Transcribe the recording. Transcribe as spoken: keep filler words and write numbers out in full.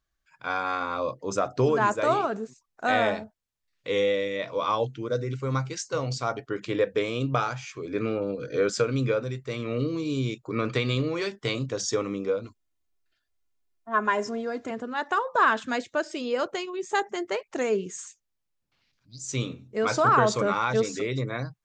a, os Os atores aí, atores? é, Ah, é, a altura dele foi uma questão, sabe? Porque ele é bem baixo. Ele não, eu, se eu não me engano, ele tem um e não tem nem um e oitenta, se eu não me engano. ah, mais um e oitenta não é tão baixo, mas tipo assim, eu tenho um e setenta e três. Sim, Eu mas sou pro alta. Eu personagem sou... dele, né?